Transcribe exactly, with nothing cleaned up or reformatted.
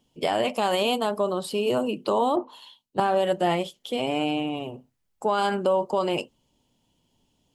ya de cadena, conocidos y todo, la verdad es que cuando, cone-